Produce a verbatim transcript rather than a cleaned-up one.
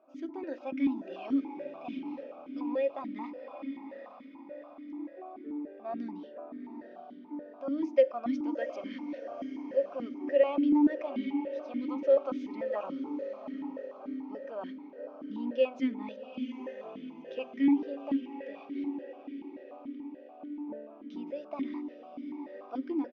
外の世界に出ようって思えたんだ。なのに、どうしてこの人たちは僕を暗闇の中に引き戻そうとするんだろう。僕は人間じゃないって、欠陥品だって。気づいたら僕の